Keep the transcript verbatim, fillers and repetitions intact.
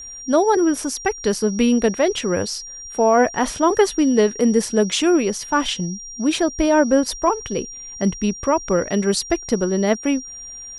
No one will suspect us of being adventurous, for as long as we live in this luxurious fashion, we shall pay our bills promptly and be proper and respectable in every